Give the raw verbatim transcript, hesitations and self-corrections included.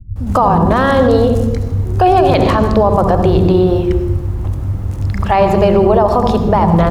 ก่อนหน้านี้ก็ยังเห็นทำตัวปกติดีใครจะไปรู้ว่าเราเขาคิดแบบนั้น